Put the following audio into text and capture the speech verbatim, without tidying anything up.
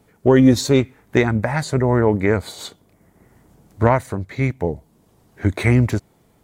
where you see the ambassadorial gifts brought from people who came to